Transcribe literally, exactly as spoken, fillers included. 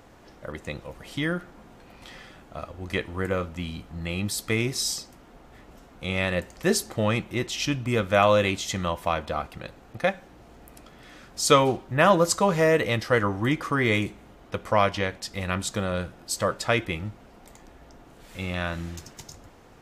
everything over here. Uh, we'll get rid of the namespace. And at this point, it should be a valid H T M L five document. Okay? So now let's go ahead and try to recreate the project. And I'm just going to start typing. And